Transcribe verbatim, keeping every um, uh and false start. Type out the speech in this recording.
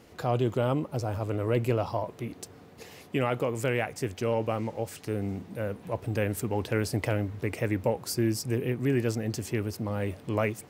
cardiogram as I have an irregular heartbeat. You know, I've got a very active job. I'm often uh, up and down football terrace and carrying big heavy boxes. It really doesn't interfere with my life.